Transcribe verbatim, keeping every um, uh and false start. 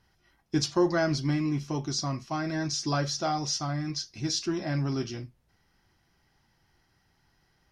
Its programs mainly focus on finance, lifestyle, science, history, and religion.